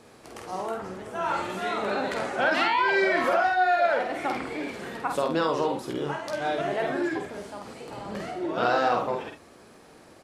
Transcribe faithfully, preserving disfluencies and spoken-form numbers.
Ça remet en jambe, c'est bien. Ouais, encore.